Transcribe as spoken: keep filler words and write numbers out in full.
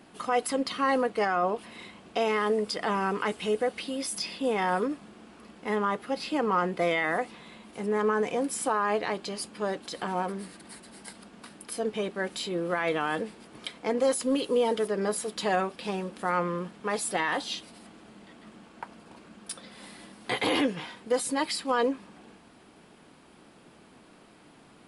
quite some time ago, and um, I paper pieced him, and I put him on there, and then on the inside I just put um, some paper to write on. And this Meet Me Under the Mistletoe came from my stash. This next one